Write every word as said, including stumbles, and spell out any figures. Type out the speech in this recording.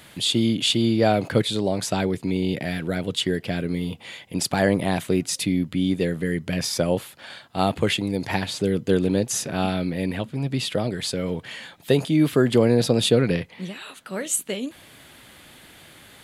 She she um, coaches alongside with me at Rival Cheer Academy, inspiring athletes to be their very best self, uh, pushing them past their, their limits, um, and helping them be stronger. So thank you for joining us on the show today. Yeah, of course. Thank you.